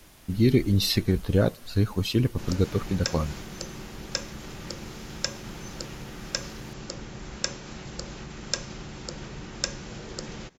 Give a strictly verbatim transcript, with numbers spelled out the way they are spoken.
Лидеры и Секретариат за их усилия по подготовке доклада.